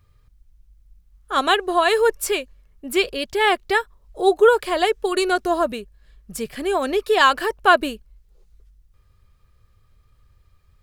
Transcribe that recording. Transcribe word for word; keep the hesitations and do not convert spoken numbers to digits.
আমার ভয় হচ্ছে যে এটা একটা উগ্র খেলায় পরিণত হবে যেখানে অনেকে আঘাত পাবে।